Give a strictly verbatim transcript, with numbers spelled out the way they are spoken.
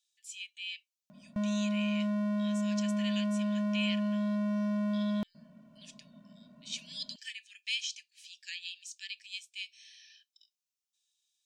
de iubire sau această relație maternă, nu știu, și modul în care vorbește cu fiica ei, mi se pare că este